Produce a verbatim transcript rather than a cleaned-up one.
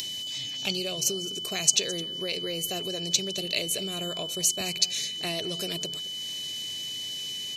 And you'd also question or raise that within the chamber that it is a matter of respect, uh, looking at the